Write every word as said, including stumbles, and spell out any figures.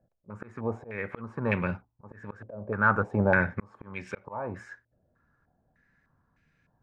Não sei se você foi no cinema. Não sei se você tá antenado assim na, nos filmes atuais.